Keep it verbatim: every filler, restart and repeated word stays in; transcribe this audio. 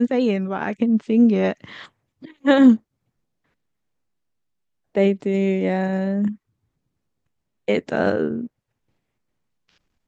saying, but I can sing it. They do, yeah. It does.